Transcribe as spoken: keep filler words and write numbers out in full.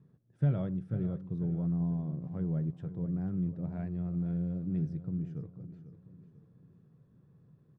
Fele annyi feliratkozó van a Hajóágyi csatornán, mint ahányan nézik a műsorokat.